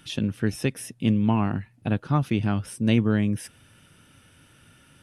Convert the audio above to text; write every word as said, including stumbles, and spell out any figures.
For six in Mar at a coffee house neighboring